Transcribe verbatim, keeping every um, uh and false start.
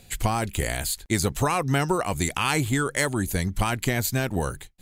podcast is a proud member of the I Hear Everything Podcast Network.